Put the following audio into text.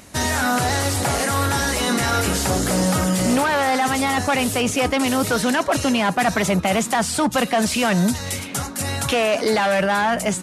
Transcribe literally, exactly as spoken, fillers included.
nueve de la mañana, cuarenta y siete minutos. Una oportunidad para presentar esta super canción que la verdad es